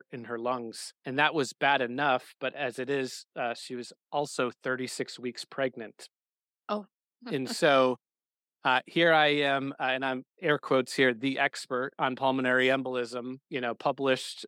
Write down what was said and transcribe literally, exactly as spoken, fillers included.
in her lungs. And that was bad enough. But as it is, uh, she was also thirty-six weeks pregnant. Oh. And so uh, here I am, uh, and I'm air quotes here, the expert on pulmonary embolism, you know, published